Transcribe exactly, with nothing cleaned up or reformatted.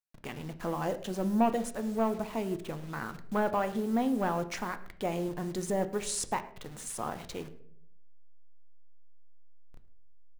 Getting Nikolai as a modest and well-behaved young man, whereby he may well attract, gain, and deserve respect in society.